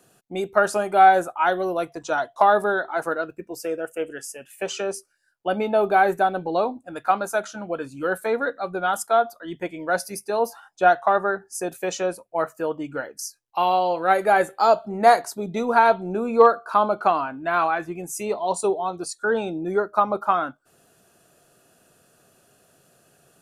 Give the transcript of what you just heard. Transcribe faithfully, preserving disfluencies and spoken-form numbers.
Me personally, guys, I really like the Jack Carver. I've heard other people say their favorite is Sid Vicious. Let me know, guys, down below in the comment section, what is your favorite of the mascots? Are you picking Rusty Stills, Jack Carver, Sid Vicious, or Phil D. Graves? All right, guys, up next, we do have New York Comic Con. Now, as you can see also on the screen, New York Comic Con